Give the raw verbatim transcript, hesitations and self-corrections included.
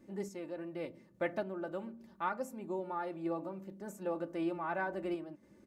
ചന്ദ്രശേഖറിൻ്റെ പെട്ടെന്നുള്ളതും ആകസ്മികവുമായ വിയോഗം ഫിറ്റ്നസ് ലോകത്തെയും ആരാധകരെയും